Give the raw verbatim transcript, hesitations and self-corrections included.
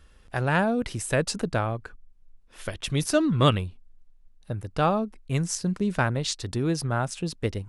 Aloud he said to the dog, "Fetch me some money," and the dog instantly vanished to do his master's bidding.